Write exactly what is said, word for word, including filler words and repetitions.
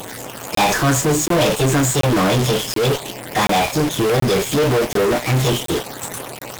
La transmission est essentiellement effectuée par la piqûre de phlébotome infecté.